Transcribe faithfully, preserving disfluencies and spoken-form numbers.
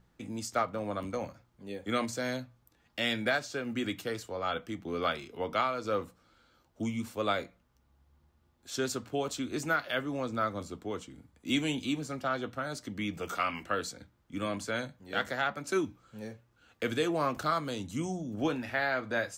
make me stop doing what I'm doing. Yeah. You know what I'm saying? And that shouldn't be the case for a lot of people. Like, regardless of who you feel like should support you, it's not, everyone's not going to support you. Even even sometimes your parents could be the common person. You know what I'm saying? Yeah. That could happen too. Yeah. If they weren't common, you wouldn't have that